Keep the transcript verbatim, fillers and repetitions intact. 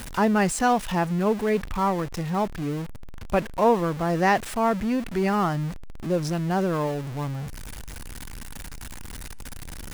I myself have no great power to help you, but over by that far butte beyond lives another old woman.